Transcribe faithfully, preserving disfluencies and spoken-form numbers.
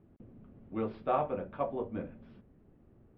We'll stop in a couple of minutes.